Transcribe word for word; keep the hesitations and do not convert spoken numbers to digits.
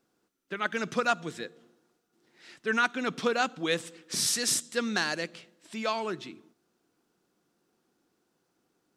They're not going to put up with it. They're not going to put up with systematic theology.